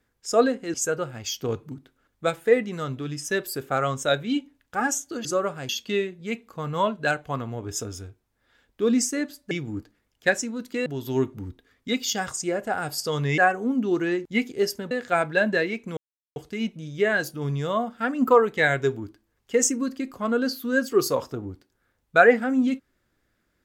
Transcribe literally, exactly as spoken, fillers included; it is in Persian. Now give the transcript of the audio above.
سال هزار و هشتاد بود و فردیناند دو لیسپس فرانسوی قصد داشت هزار و هشت که یک کانال در پاناما بسازه. دو لیسپس دی بود، کسی بود که بزرگ بود، یک شخصیت افسانه‌ای در اون دوره، یک اسم قبلا در یک نقطه دیگه از دنیا همین کار رو کرده بود. کسی بود که کانال سوئز رو ساخته بود. برای همین یک